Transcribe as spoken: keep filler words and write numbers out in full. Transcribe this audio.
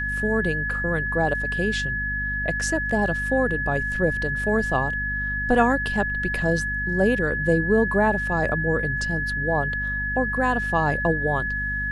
affording current gratification, except that afforded by thrift and forethought, but are kept because later they will gratify a more intense want or gratify a want.